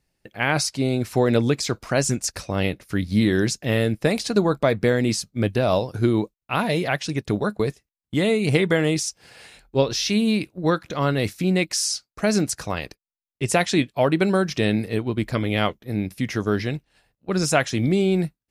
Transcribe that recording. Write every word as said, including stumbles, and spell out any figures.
asking for an Elixir Presence client for years. And thanks to the work by Berenice Medell, who I actually get to work with. Yay. Hey, Berenice. Well, she worked on a Phoenix Presence client. It's actually already been merged in. It will be coming out in future version. What does this actually mean?